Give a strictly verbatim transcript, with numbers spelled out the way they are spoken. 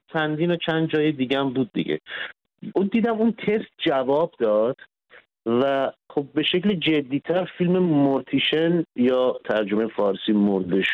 چندین و چند جای دیگه هم بود دیگه. اون دیدم اون تست جواب داد و خب به شکل جدی‌تر فیلم مورتیشن یا ترجمه فارسی مردش